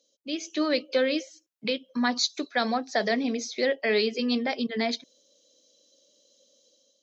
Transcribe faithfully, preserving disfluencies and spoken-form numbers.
These two victories did much to promote Southern Hemisphere racing in the international.